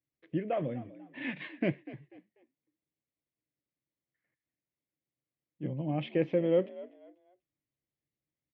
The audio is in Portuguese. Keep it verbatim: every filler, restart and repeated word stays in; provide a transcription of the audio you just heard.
Filho da mãe. Eu não acho que essa é a melhor.